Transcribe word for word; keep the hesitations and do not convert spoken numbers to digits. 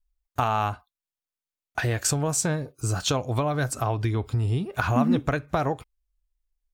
A, a jak som vlastne začal oveľa viac audioknihy a hlavne mm-hmm. pred pár rokmi